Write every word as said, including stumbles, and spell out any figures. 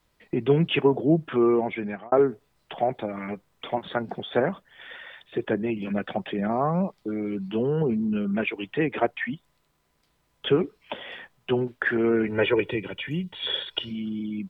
et donc qui regroupe euh, en général trente à trente-cinq concerts. Cette année, il y en a trente et un, euh, dont une majorité est gratuite. Donc, euh, une majorité est gratuite, ce qui